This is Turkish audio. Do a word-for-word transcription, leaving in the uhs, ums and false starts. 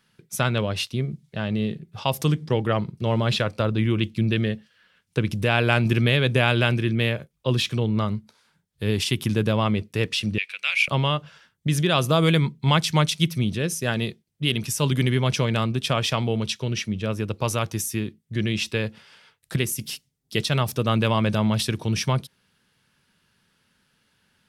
Senle başlayayım. Yani haftalık program normal şartlarda Euroleague gündemi tabii ki değerlendirmeye ve değerlendirilmeye alışkın olunan e, şekilde devam etti hep şimdiye kadar. Ama biz biraz daha böyle maç maç gitmeyeceğiz. Yani diyelim ki salı günü bir maç oynandı. Çarşamba o maçı konuşmayacağız ya da pazartesi günü işte klasik geçen haftadan devam eden maçları konuşmak